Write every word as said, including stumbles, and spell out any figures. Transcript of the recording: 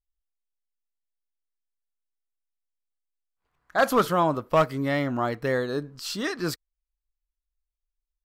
That's what's wrong with the fucking game right there. It, shit just